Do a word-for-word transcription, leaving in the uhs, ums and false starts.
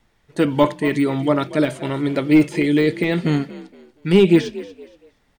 több baktérium van a telefonon, mint a vé cé ülőkén. Hmm. Mégis